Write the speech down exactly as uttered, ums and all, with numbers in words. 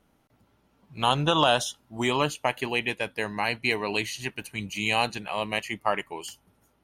Nonetheless, Wheeler speculated that there might be a relationship between geons and elementary particles.